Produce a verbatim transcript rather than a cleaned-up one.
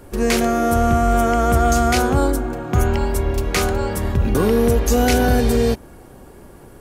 Bhopal.